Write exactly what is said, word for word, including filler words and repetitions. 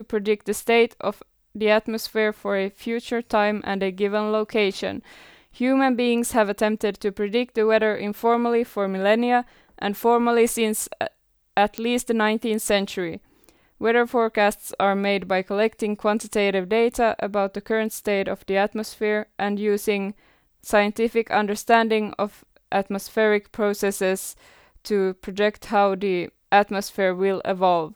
to predict the state of the atmosphere for a future time and a given location. Human beings have attempted to predict the weather informally for millennia and formally since at least the nineteenth century. Weather forecasts are made by collecting quantitative data about the current state of the atmosphere and using scientific understanding of atmospheric processes to project how the atmosphere will evolve.